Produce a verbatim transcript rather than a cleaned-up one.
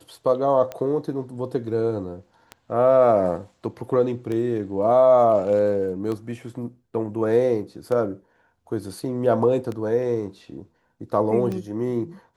preciso pagar uma conta e não vou ter grana. Ah, tô procurando emprego. Ah, é, meus bichos estão doentes, sabe? Coisa assim. Minha mãe tá doente e tá longe sim. de mim.